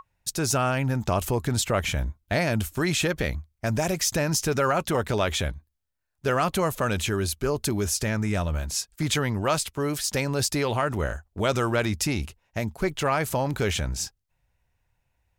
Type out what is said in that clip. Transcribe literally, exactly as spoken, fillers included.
design and thoughtful construction, and free shipping, and that extends to their outdoor collection. Their outdoor furniture is built to withstand the elements, featuring rust-proof stainless steel hardware, weather-ready teak, and quick-dry foam cushions.